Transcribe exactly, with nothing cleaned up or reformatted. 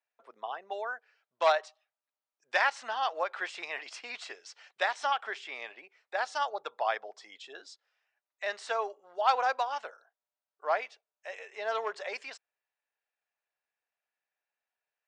with mine more, but that's not what Christianity teaches. That's not Christianity. That's not what the Bible teaches. And so why would I bother, right? In other words, atheists